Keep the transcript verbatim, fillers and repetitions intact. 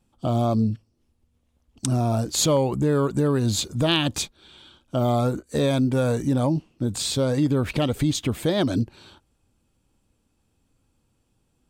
Um, uh, so there there is that. Uh, and, uh, you know, it's uh, either kind of feast or famine.